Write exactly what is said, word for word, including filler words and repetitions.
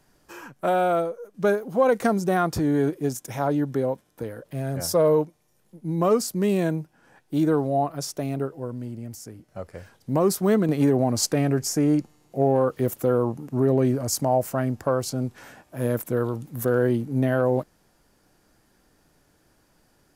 Uh, but what it comes down to is how you're built there. And yeah. so most men either want a standard or a medium seat. Okay. Most women either want a standard seat, or if they're really a small frame person, if they're very narrow